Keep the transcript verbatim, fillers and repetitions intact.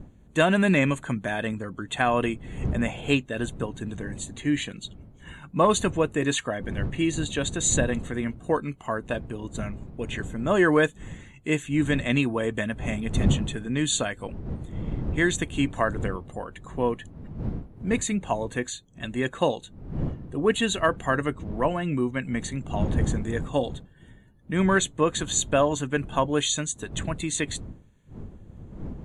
done in the name of combating their brutality and the hate that is built into their institutions. Most of what they describe in their piece is just a setting for the important part that builds on what you're familiar with if you've in any way been paying attention to the news cycle. Here's the key part of their report, quote, "Mixing politics and the occult. The witches are part of a growing movement mixing politics and the occult. Numerous books of spells have been published since the twenty-sixteen